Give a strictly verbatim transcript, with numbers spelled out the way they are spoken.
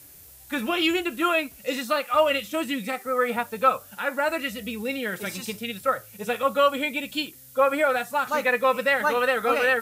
Because what you end up doing is just like, oh, and it shows you exactly where you have to go. I'd rather just it be linear so it's I can just, continue the story. It's like, oh, go over here and get a key. Go over here. Oh, that's locked. Like, you gotta go over there. Like, go over there. Go okay. over there.